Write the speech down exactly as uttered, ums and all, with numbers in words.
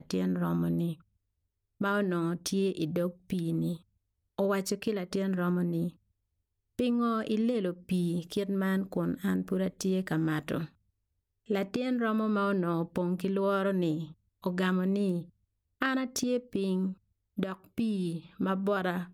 latin romoni ma onongo tye i dog pii ni. Owaco ki latin romo ni, pingo ilelo pii kit man kun an pud atye ka mato. Latin romo ma onongo opong ki lworo ni ogamo ni an atye piny dok pii ma bota